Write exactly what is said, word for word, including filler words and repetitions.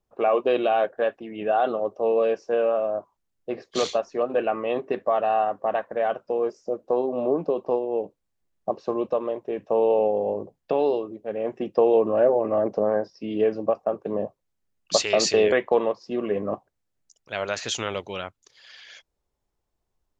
aplaude la creatividad, ¿no? Toda esa explotación de la mente para, para crear todo esto, todo un mundo, todo, absolutamente todo, todo diferente y todo nuevo, ¿no? Entonces sí es bastante, bastante sí, sí. reconocible, ¿no? La verdad es que es una locura.